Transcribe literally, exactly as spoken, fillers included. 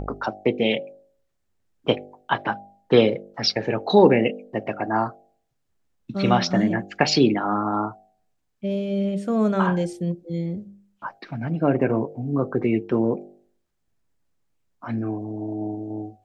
僕買ってて、で、当たって、確かそれは神戸だったかな。行きましたね。あ、はい。懐かしいなえー、そうなんであ、すね。あとは何があるだろう。音楽で言うと、あのー